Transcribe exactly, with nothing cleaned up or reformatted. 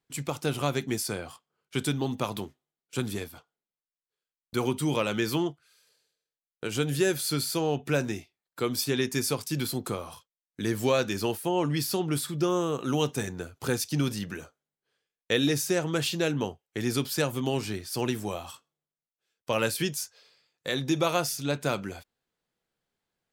Tu partageras avec mes sœurs. Je te demande pardon, Geneviève. » De retour à la maison, Geneviève se sent planer, comme si elle était sortie de son corps. Les voix des enfants lui semblent soudain lointaines, presque inaudibles. Elle les sert machinalement et les observe manger sans les voir. Par la suite, elle débarrasse la table,